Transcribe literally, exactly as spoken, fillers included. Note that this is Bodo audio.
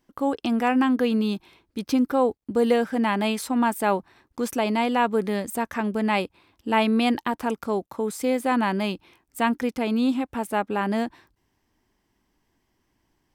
खौ एंगारनांगैनि बिथिंखौ बोलो होनानै समाजाव गुस्लायनाय लाबोनो जाखांबोनाय लाइमेन आथालखौ खौसे जानानै जांख्रिथायनि हेफाजाब लानो